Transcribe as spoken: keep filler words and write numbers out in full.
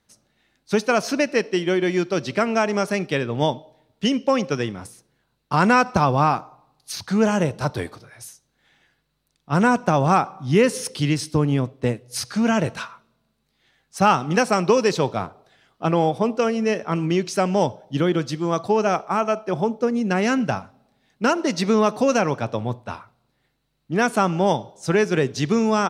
そしたら全てっていろいろ言うと時間がありませんけれども、ピンポイントで言います。あなたは作られたということです。あなたはイエス・キリストによって作られた。さあ、皆さんどうでしょうか。あの、本当にね、あの、みゆきさんもいろいろ自分はこうだ、ああだって本当に悩んだ。なんで自分はこうだろうかと思った。皆さんもそれぞれ自分は